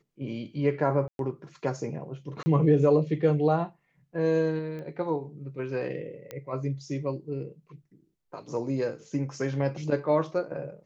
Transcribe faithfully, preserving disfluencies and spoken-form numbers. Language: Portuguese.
e, e acaba por, por ficar sem elas, porque uma vez ela ficando lá, uh, acabou. Depois é, é quase impossível, uh, porque estamos ali a cinco, seis metros da costa, uh,